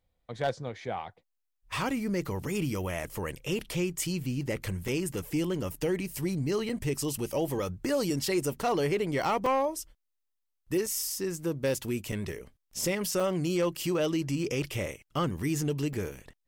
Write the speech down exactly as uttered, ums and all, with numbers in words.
That's no shock. How do you make a radio ad for an eight K T V that conveys the feeling of thirty-three million pixels with over a billion shades of color hitting your eyeballs? This is the best we can do. Samsung Neo Q L E D eight K. Unreasonably good.